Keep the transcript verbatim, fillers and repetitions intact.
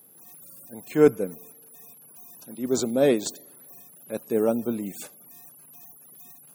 and cured them. And he was amazed at their unbelief.